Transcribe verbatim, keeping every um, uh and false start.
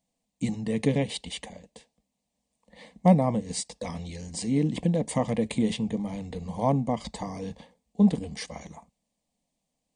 in der Gerechtigkeit. Mein Name ist Daniel Seel, ich bin der Pfarrer der Kirchengemeinden Hornbachtal und Rimschweiler.